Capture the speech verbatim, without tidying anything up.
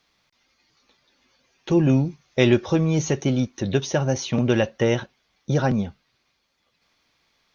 Tolou est le premier satellite d'observation de la Terre iranien.